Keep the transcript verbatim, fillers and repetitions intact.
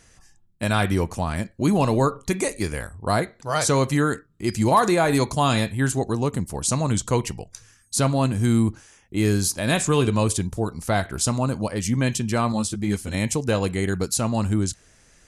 an ideal client. We want to work to get you there, right? Right. So if you're if you are the ideal client, here's what we're looking for. Someone who's coachable. Someone who is, and that's really the most important factor. Someone, that, as you mentioned, John, wants to be a financial delegator, but someone who is